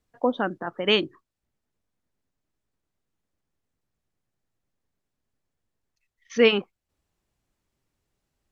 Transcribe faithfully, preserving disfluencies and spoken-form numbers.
santafereño. Sí,